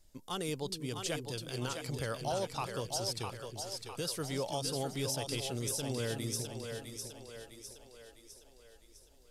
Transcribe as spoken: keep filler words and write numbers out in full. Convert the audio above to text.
unable to be objective and not compare all apocalypses to it. This review also won't be a citation of the similarities.